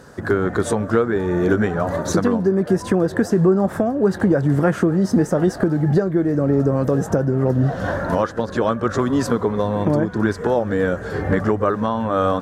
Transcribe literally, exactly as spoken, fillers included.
Que, que son club est le meilleur. C'était une de mes questions. Est-ce que c'est bon enfant ou est-ce qu'il y a du vrai chauvinisme et ça risque de bien gueuler dans les, dans, dans les stades aujourd'hui? Bon, je pense qu'il y aura un peu de chauvinisme comme dans, dans ouais. tous, tous les sports, mais, mais globalement, euh,